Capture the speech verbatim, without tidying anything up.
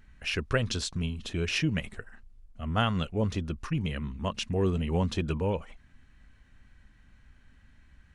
She apprenticed me to a shoemaker, a man that wanted the premium much more than he wanted the boy.